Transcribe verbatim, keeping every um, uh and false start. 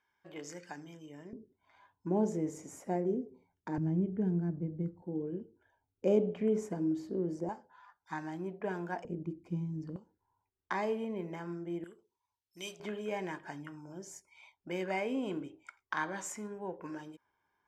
Jose Chameleone, Moses Ssali amanyiddwa nga Bebe Cool, Edrisa Musuuza amanyiddwa nga Eddy Kenzo, Irene Namubiru ne Juliana Kanyomozi be bayimbi abasinga okumanyirwa.